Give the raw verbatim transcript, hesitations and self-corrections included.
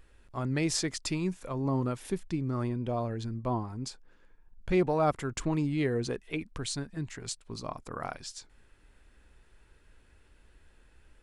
On May sixteenth, a loan of fifty million dollars in bonds, payable after twenty years at eight percent interest, was authorized.